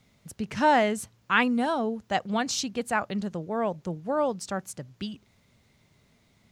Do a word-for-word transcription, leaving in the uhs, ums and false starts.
It's because I know that once she gets out into the world, the world starts to beat